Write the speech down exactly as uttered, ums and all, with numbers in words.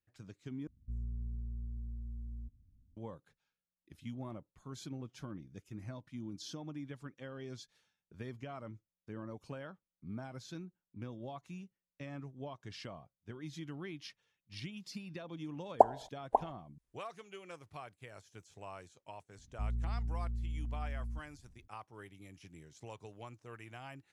to the community work. If you want a personal attorney that can help you in so many different areas, they've got them. They're in Eau Claire, Madison, Milwaukee, and Waukesha. They're easy to reach. G T W lawyers dot com. Welcome to another podcast at Sly's Office dot com, brought to you by our friends at the Operating Engineers, Local one thirty-nine